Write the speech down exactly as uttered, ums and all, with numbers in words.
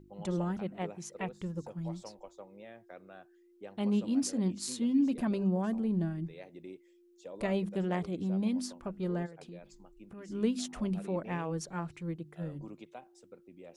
delighted at this act of the Queen's. And the incident, soon becoming widely known, gave the latter immense popularity for at least twenty-four hours after it occurred.